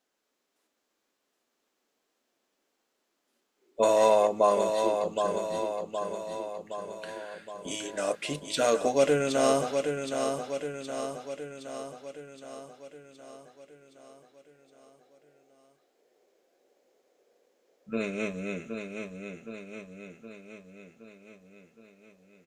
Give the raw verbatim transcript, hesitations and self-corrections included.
ああ、まあ、そうかもしれないね。いいな、ピッチャー憧れるな。憧れるな。憧れるな。憧れるな。憧れるな。憧れるな。憧れるな。うんうんうんうんうんうんうんうんうんうんうんうんうんうんうんうんうんうん